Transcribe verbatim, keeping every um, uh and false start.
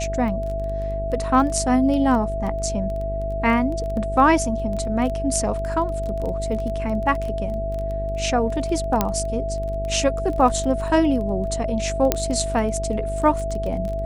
strength, but Hans only laughed at him, and, advising him to make himself comfortable till he came back again, shouldered his basket, shook the bottle of holy water in Schwartz's face till it frothed again,